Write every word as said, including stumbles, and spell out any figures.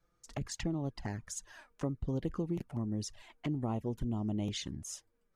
external attacks from political reformers and rival denominations.